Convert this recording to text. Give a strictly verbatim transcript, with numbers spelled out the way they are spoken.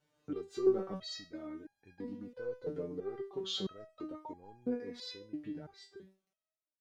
La zona absidale è delimitata da un arco sorretto da colonne e semipilastri.